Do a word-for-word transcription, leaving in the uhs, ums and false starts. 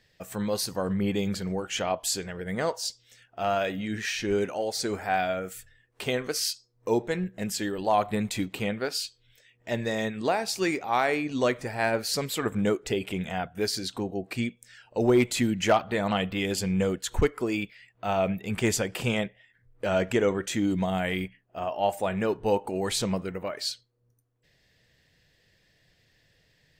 for most of our meetings and workshops and everything else. Uh, you should also have Canvas open, and so you're logged into Canvas. And then lastly, I like to have some sort of note-taking app. This is Google Keep, a way to jot down ideas and notes quickly um, in case I can't uh, get over to my uh, offline notebook or some other device.